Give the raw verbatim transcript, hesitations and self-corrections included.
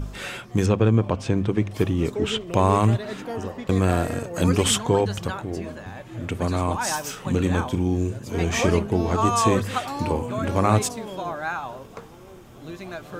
My zavedeme pacientovi, který je uspán, zavedeme endoskop, takovou dvanáct milimetrů širokou hadici do dvanácti.